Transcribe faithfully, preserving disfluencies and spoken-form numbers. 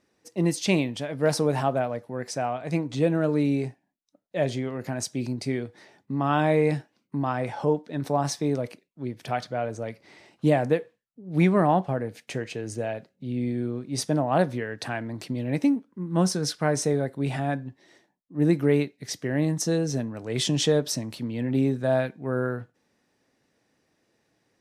and it's changed. I've wrestled with how that like works out. I think generally, as you were kind of speaking to, my, my hope and philosophy, like we've talked about, is like, yeah, there, we were all part of churches that you, you spend a lot of your time in community. I think most of us probably say like we had really great experiences and relationships and community that were